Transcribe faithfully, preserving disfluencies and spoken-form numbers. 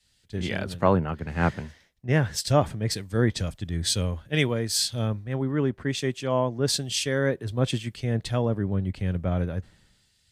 petition. Yeah, it's and, probably not going to happen. Yeah, it's tough. It makes it very tough to do. So anyways, um, man, we really appreciate y'all. Listen, share it as much as you can. Tell everyone you can about it. I